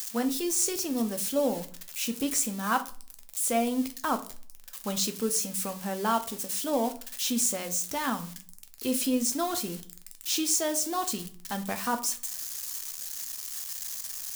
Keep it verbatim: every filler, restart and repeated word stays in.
When he's sitting on the floor, she picks him up, saying up. When she puts him from her lap to the floor, she says down. If he is naughty, she says naughty, and perhaps